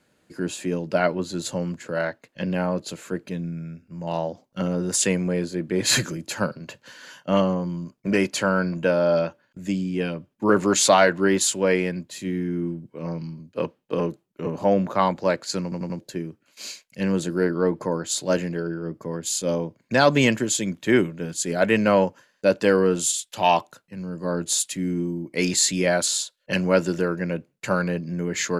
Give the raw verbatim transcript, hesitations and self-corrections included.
Bakersfield, that was his home track, and now it's a freaking mall. Uh, the same way as they basically turned. Um, they turned uh, the uh, Riverside Raceway into um, a, a, a home complex in them too. And it was a great road course, legendary road course. So that'll be interesting too to see. I didn't know that there was talk in regards to A C S and whether they're going to turn it into a short